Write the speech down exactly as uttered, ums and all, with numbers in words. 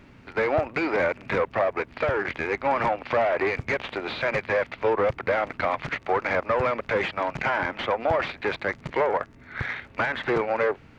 They won't do that until probably Thursday. They're going home Friday. It gets to the Senate, they have to vote up or down the conference report and have no limitation on time, so Morrissey just take the floor. Mansfield won't ever